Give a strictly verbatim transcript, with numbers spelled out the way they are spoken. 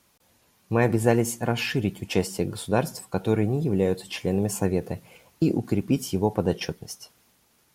Мы обязались расширить участие государств, которые не являются членами Совета, и укрепить его подотчетность.